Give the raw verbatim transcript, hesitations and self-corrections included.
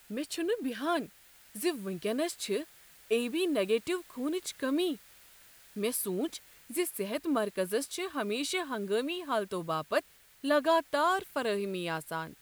مےٚ چھنہٕ بیہان ز وٕنکینس چھےٚ اے بی نگیٹو خونٕچ کمی۔ مےٚ سوٗنچ ز صحت مرکزس چھےٚ ہمیشہٕ ہنگٲمی حالتو باپت لگاتار فرٲہمی آسان۔